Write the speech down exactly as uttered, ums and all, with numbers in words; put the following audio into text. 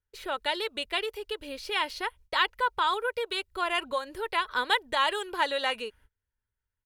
সকালে বেকারি থেকে ভেসে আসা টাটকা পাউরুটি বেক করার গন্ধটা আমার দারুণ ভালো লাগে।